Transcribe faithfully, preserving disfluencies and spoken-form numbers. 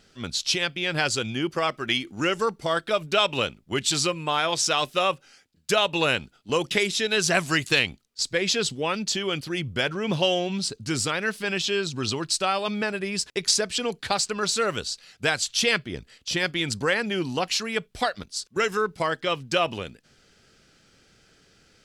Champion has a new property, River Park of Dublin, which is a mile south of Dublin. Location is everything. Spacious one, two, and three bedroom homes, designer finishes, resort-style amenities, exceptional customer service. That's Champion. Champion's brand new luxury apartments, River Park of Dublin.